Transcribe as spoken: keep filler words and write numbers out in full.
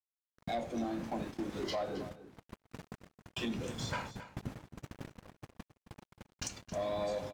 after nine twenty-two divided kingdoms. Uh,